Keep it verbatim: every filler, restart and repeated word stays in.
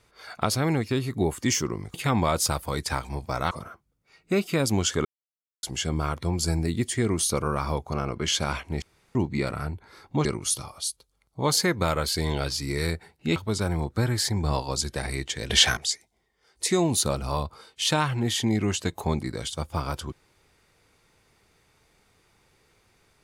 از همین نکته‌ای که گفتی شروع می‌کنم. کم باید صفای تقویم و ورق کنم. یکی از مشکلات میشه مردم زندگی توی روستا رو رها کنن و به شهر رو بیارن. مشکل روستا هاست. واسه بررسی این قضیه یک بزنیم و برسیم به آغاز دهه چهل شمسی. توی اون سالها شهرنشینی رشد کندی داشت و فقط